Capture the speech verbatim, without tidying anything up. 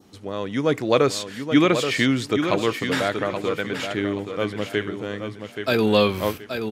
as well. You like let us well, you, like, you let, let us choose the color for the background for that image too. That was my favorite thing. That was my favorite. I love I